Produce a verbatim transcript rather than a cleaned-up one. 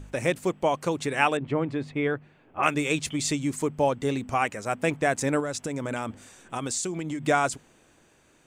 The head football coach at Allen joins us here on the H B C U Football Daily Podcast. I think that's interesting. I mean, I'm I'm assuming you guys